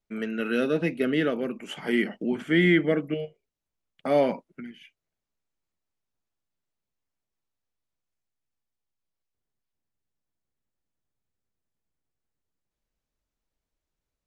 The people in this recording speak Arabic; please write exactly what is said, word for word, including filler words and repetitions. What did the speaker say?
من الرياضات الجميلة برضو صحيح، وفي برضو. اه ماشي.